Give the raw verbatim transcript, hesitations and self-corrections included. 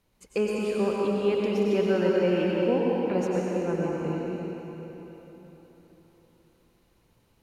Es hijo y nieto izquierdo de Fe y Q, respectivamente.